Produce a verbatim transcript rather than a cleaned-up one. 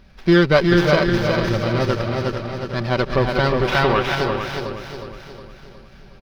Fear that the sadness of another, another, another, and had a profound, profound,